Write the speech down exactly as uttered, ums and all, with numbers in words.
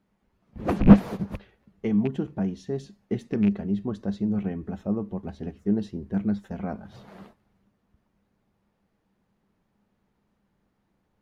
En muchos países, este mecanismo está siendo reemplazado por las elecciones internas cerradas.